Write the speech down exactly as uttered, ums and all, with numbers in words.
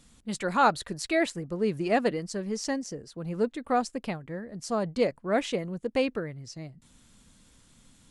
Mister Hobbs could scarcely believe the evidence of his senses when he looked across the counter and saw Dick rush in with the paper in his hand.